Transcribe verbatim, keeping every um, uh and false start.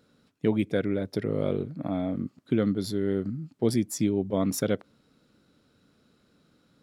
jogi területről, különböző pozícióban szerep